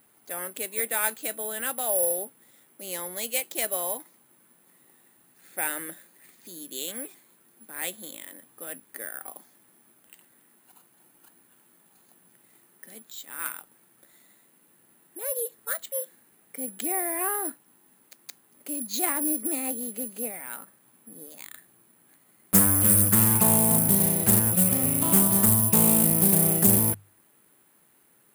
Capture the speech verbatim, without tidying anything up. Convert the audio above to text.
Don't give your dog kibble in a bowl. We only get kibble from feeding by hand. Good girl. Good job. Maggie, watch me. Good girl. Good job, Miss Maggie. Good girl. Yeah.